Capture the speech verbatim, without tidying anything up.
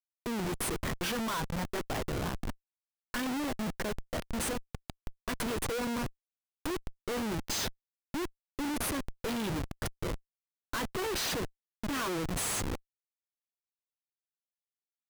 улице жеманно добавила: «Аленка, ответила она, тут Элиш, тут улица Ливингстон, а дальше Даунси».